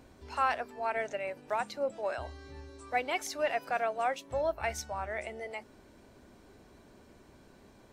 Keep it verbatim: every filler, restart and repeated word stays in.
pot of water that I've brought to a boil. Right next to it I've got a large bowl of ice water, and then